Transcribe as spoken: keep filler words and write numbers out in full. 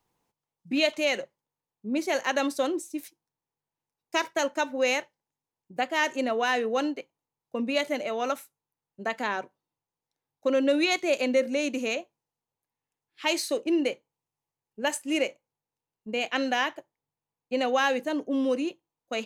biyeteɗo Michel Adamson sifi kartal Cap Vert Dakar ina wawi wonde ko biyaten e wolof Dakaru kono no wiyete e nder leydi he hayso inde laslire nde andaka ina wawi tan ummori koye